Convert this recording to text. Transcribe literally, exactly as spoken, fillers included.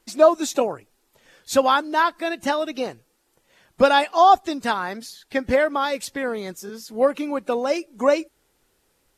know the story, so I'm not going to tell it again. But I oftentimes compare my experiences working with the late, great